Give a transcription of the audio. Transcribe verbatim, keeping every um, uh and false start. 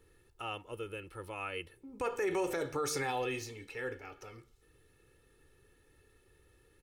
um, other than provide. But they both had personalities and you cared about them.